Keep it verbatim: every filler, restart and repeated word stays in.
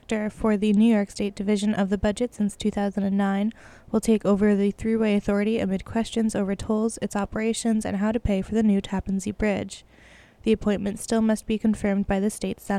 for the New York State Division of the Budget since two thousand nine, will take over the Thruway Authority amid questions over tolls, its operations, and how to pay for the new Tappan Zee Bridge. The appointment still must be confirmed by the state Senate.